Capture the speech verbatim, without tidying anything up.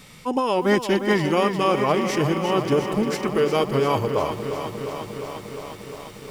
આમાં આવે છે કે ઈરાનના રાઈ શહેરમાં જરથુષ્ટ પેદા થયા હતા.